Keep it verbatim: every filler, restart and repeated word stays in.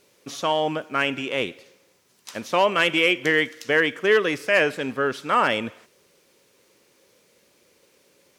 Psalm ninety-eight. And Psalm ninety-eight very, very clearly says in verse nine,